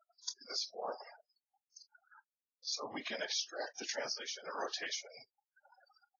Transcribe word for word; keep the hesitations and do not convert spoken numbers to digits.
in this form. So we can extract the translation and rotation